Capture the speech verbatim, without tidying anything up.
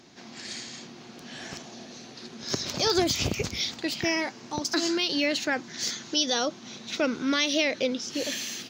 Ew, there's, there's hair also in my ears from me, though. From my hair in here.